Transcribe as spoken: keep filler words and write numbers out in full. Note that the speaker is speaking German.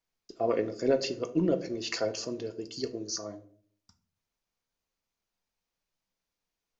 aber in relativer Unabhängigkeit von der Regierung sein.